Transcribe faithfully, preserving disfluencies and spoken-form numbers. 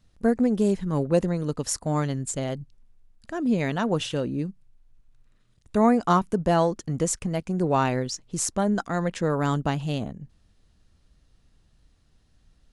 Bergman gave him a withering look of scorn and said, "Come here, and I will show you." Throwing off the belt and disconnecting the wires, he spun the armature around by hand.